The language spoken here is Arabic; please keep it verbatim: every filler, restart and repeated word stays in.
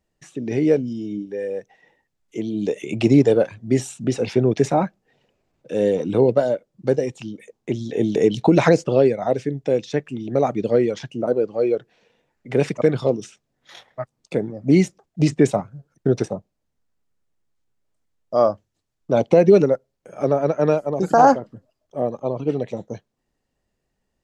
اللي هي ال- الجديده بقى، بيس بيس ألفين وتسعة. آه، اللي هو بقى بدات ال... ال... ال... ال... كل حاجه تتغير، عارف انت، شكل الملعب يتغير، شكل اللعيبه يتغير، جرافيك تاني خالص. كان بيس بيس تسعة ألفين وتسعة. اه. لعبتها دي ولا لا؟ انا انا انا انا اعتقد انك تسعة. لعبتها. اه انا أنا اعتقد انك لعبتها.